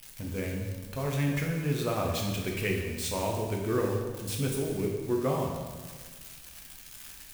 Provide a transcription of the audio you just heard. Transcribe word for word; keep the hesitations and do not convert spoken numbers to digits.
And then Tarzan turned his eyes into the cave and saw that the girl and Smith Oldwood were gone.